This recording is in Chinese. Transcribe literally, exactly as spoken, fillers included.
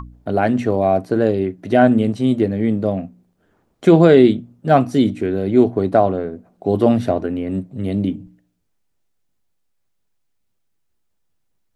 呃篮球啊之类比较年轻一点的运动，就会让自己觉得又回到了国中小的年年龄。